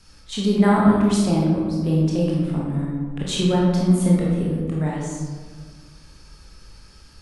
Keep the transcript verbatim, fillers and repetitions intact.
She did not understand what was being taken from her, but she wept in sympathy with the rest.